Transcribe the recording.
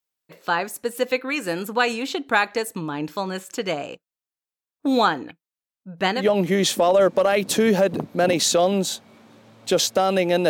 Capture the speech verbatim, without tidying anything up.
Five specific reasons why you should practice mindfulness today. One. Benef- Young Hugh's father, but I too had many sons just standing in the